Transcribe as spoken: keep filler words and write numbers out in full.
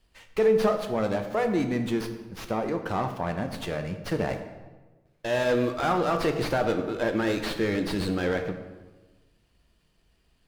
Get in touch with one of their friendly ninjas and start your car finance journey today. Um, I'll, I'll take a stab at, at my experiences and my rec-